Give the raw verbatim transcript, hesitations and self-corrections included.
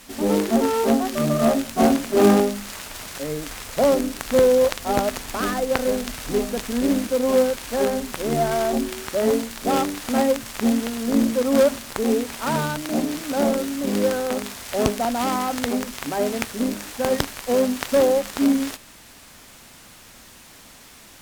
Kommt so aus Bayern mit der Glühroten her, denn sagt mir die Glührote, die annehmen mir. Und dann nahm ich meinen Schlüssel und so viel